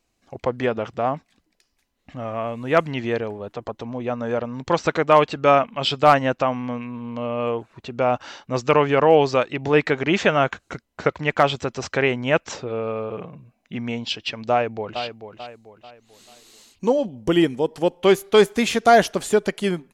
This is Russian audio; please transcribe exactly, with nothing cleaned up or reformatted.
о победах, да. Uh, но я бы не верил в это, потому я, наверное... Ну, просто когда у тебя ожидания там, uh, у тебя на здоровье Роуза и Блейка Гриффина, как, как мне кажется, это скорее нет uh, и меньше, чем да и больше. Да и больше. Да и больше. Ну, блин, вот, вот то, есть, то есть ты считаешь, что все-таки